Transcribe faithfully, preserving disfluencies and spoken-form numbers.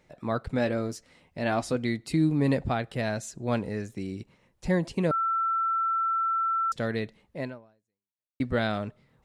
Mark Meadows, and I also do two minute podcasts. One is the Tarantino started analyzing Brown,